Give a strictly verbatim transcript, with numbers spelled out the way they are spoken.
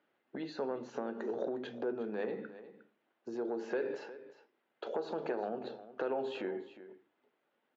huit cent vingt-cinq route d'Annonay, zéro sept, trois cent quarante Talencieux.